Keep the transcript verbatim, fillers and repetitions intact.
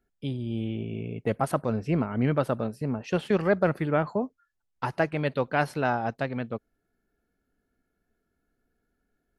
y te pasa por encima. A mí me pasa por encima. Yo soy re perfil bajo hasta que me tocas la, hasta que me